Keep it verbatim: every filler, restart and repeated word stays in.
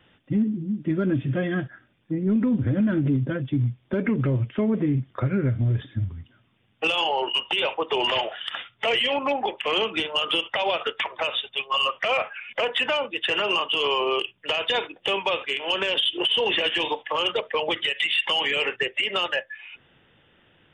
이거는 시다야 용도 배낭기 다지 따도도 소디 가르라 뭐였는 거죠. Hello, dia betul long. 다 용도 거 보게 가서 따와서 탐사스도 걸었다. 다 지당 게 저는 가서 나자 덤바게 오늘 송샤 저거 보다 병고 제티 시동 열을 때 디나네.